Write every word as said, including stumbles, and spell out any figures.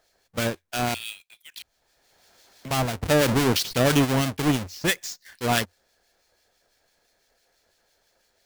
But uh, about like Paul George, thirty-one, three, and six. Like